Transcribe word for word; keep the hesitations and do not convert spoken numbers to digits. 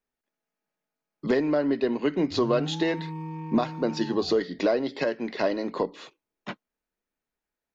Wenn man mit dem Rücken zur Wand steht, macht man sich über solche Kleinigkeiten keinen Kopf.